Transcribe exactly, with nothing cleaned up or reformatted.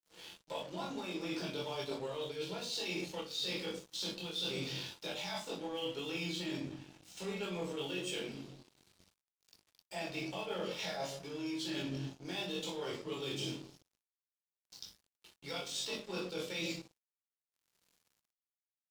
But one way we can divide the world is, let's say, for the sake of simplicity, that half the world believes in freedom of religion, and the other half believes in mandatory religion. You got to stick with the faith